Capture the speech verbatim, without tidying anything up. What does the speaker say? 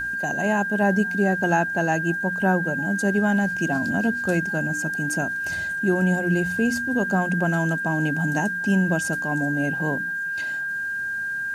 लाई आपराधिक क्रियाकलापका लागि पक्राउ गर्न, जरिवाना तिराउन र कैद गर्न सकिन्छ। यो उनीहरूले फेसबुक अकाउन्ट बनाउन पाउने भन्दा तीन वर्ष कम उमेर हो।